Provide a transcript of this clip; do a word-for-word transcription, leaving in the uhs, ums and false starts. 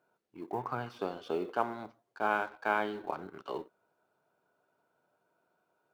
如果佢喺上水金嘉街搵唔到